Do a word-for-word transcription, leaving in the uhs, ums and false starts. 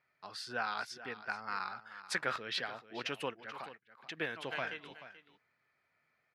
老师啊，吃便当啊，这个核销我就做的比较快，就变成做快很多。